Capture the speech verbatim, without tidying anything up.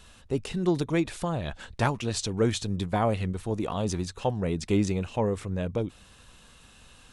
They kindled a great fire, doubtless to roast and devour him before the eyes of his comrades gazing in horror from their boat.